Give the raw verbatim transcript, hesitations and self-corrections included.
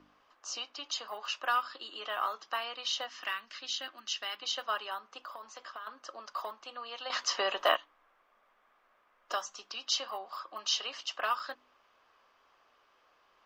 die süddeutsche Hochsprache in ihrer altbayerischen, fränkischen und schwäbischen Variante konsequent und kontinuierlich zu fördern. Dass die deutsche Hoch- und Schriftsprache